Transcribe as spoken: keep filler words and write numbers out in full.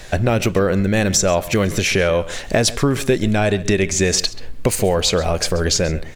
Nigel Burton, the man himself, joins the show as proof that United did exist before Sir Alex Ferguson.